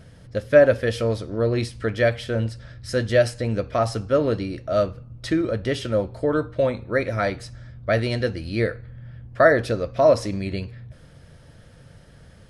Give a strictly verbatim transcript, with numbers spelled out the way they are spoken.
The Fed officials released projections suggesting the possibility of two additional quarter-point rate hikes by the end of the year. Prior to the policy meeting,